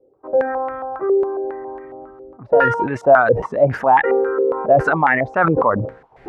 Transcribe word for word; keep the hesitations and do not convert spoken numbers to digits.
I'm sorry, this, this, uh, this is A flat. That's a minor seventh chord.